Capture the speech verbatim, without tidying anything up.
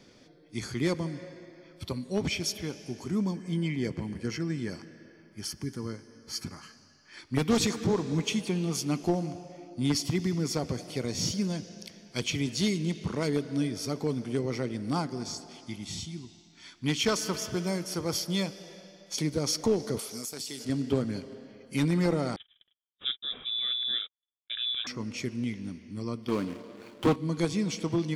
и хлебом в том обществе угрюмом и нелепом, где жил и я, испытывая страх. Мне до сих пор мучительно знаком неистребимый запах керосина, очередей неправедный закон, где уважали наглость или силу. Мне часто вспоминаются во сне следы осколков на соседнем доме и номера чернильным на ладони. Тот магазин, что был не